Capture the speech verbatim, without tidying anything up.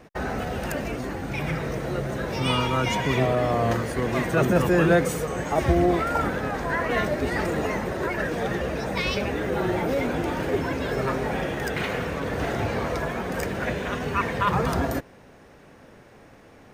Rajpuri. Uh, so just next to Lex, Apu.